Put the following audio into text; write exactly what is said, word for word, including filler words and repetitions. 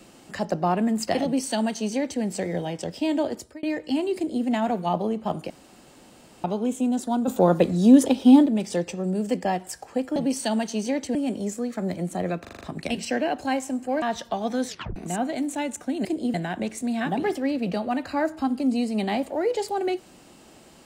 cut the bottom instead. It'll be so much easier to insert your lights or candle. It's prettier, and you can even out a wobbly pumpkin. Probably seen this one before, but use a hand mixer to remove the guts quickly. It'll be so much easier to and easily from the inside of a pumpkin. Make sure to apply some force. Catch all those. Now the inside's clean. You can even, that makes me happy. Number three, if you don't want to carve pumpkins using a knife, or you just want to make